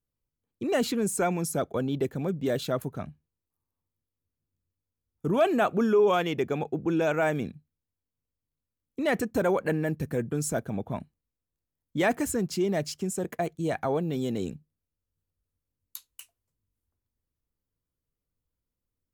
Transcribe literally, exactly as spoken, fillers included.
Ina shirin samun saƙonni daga mabiya shafukan. Ruwan na ɓullowa ne daga maɓulɓular ramin. Ina tattara waɗannan takardun sakamakon. Ya kasance yana cikin sarƙaƙiya a wannan yanayin.